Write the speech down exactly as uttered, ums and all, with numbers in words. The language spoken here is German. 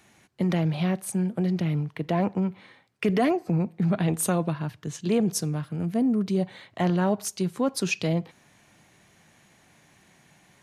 in deinem Herzen und in deinen Gedanken Gedanken über ein zauberhaftes Leben zu machen. Und wenn du dir erlaubst, dir vorzustellen,